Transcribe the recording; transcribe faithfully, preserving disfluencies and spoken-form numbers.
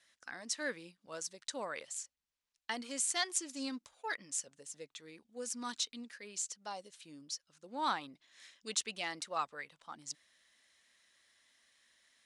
Clarence Hervey was victorious, and his sense of the importance of this victory was much increased by the fumes of the wine, which began to operate upon his